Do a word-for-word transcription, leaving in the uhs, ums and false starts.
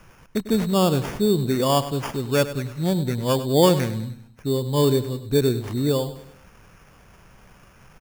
It does not assume the office of reprehending or warning to a motive of bitter zeal.